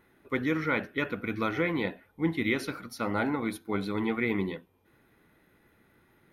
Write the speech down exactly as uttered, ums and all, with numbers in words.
поддержать это предложение в интересах рационального использования времени.